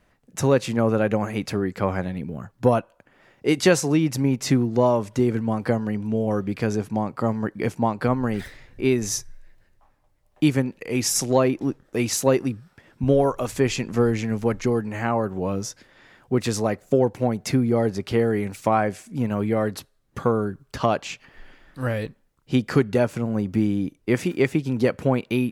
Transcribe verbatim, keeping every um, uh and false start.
to let you know that I don't hate Tariq Cohen anymore. But it just leads me to love David Montgomery more, because if Montgomery if Montgomery is even a slight a slightly more efficient version of what Jordan Howard was, which is like four point two yards a carry and five, you know, yards per touch. Right. He could definitely be, if he if he can get point eight